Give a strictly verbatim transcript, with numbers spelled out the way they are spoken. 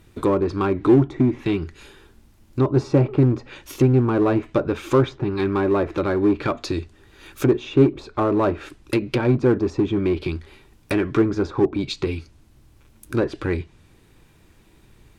God is my go-to thing. Not the second thing in my life, but the first thing in my life that I wake up to. For it shapes our life, it guides our decision making, and it brings us hope each day. Let's pray.